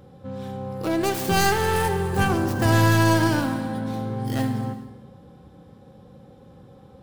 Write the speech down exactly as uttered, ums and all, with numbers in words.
When the sun goes down, then